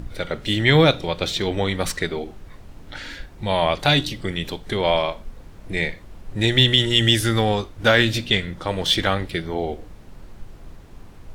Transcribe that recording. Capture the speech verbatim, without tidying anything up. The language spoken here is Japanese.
だから微妙やと私思いますけど、まあ大輝くんにとってはね、寝耳に水の大事件かもしらんけど、